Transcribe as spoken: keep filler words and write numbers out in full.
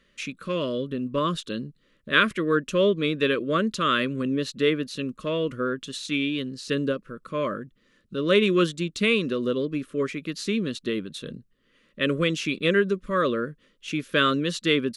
she called in Boston, afterward told me that at one time when Miss Davidson called her to see and send up her card, the lady was detained a little before she could see Miss Davidson, and when she entered the parlor, she found Miss Davidson